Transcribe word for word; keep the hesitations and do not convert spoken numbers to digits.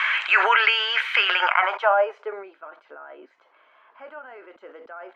You will leave feeling energised and revitalised. Head on over to the Dive